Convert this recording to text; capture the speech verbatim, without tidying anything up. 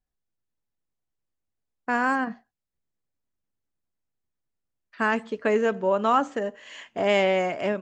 Ah, ah, que coisa boa. Nossa, é, é